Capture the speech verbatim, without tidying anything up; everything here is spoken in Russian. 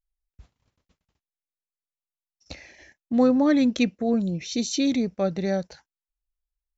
мой маленький пони все серии подряд